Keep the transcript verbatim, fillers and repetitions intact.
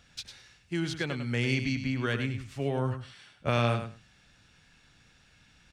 he was going to maybe be ready for uh,